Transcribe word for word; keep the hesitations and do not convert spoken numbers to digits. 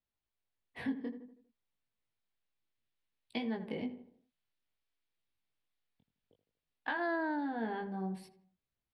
え、なんて？ああー、あの、